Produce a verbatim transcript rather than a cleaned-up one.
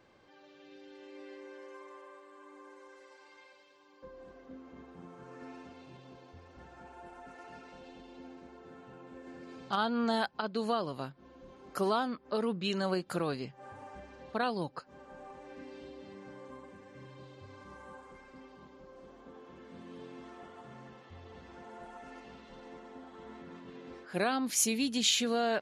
Анна Адувалова. Клан Рубиновой крови. Пролог. Храм Всевидящего